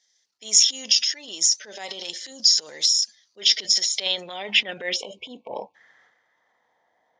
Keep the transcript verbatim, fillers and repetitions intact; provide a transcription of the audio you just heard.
These huge trees provided a food source which could sustain large numbers of people.